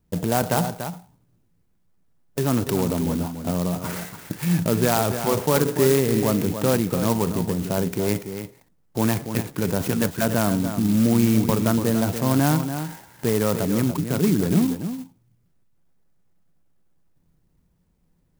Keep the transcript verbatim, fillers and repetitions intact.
de plata. Eso no estuvo tan bueno, la verdad. O sea, fue fuerte en cuanto histórico, ¿no? Porque pensar que fue una explotación de plata muy importante en la zona, pero también muy terrible, ¿no?